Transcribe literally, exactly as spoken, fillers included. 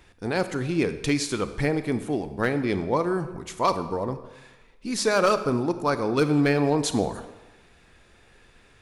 And after he had tasted a pannikin full of brandy and water, which father brought him, he sat up and looked like a living man once more.